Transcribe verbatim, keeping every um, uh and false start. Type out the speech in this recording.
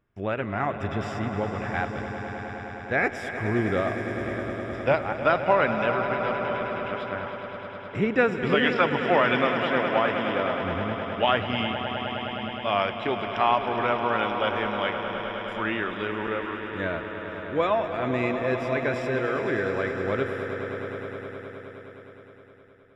let him out to just see what would happen. That's screwed up. That that part I never picked up on just now. He doesn't. Because like I said before, I didn't understand why he uh, mm-hmm. why he uh, killed the cop or whatever, and then let him like free or live or whatever. Yeah. Well, I mean, it's like I said earlier. Like, what if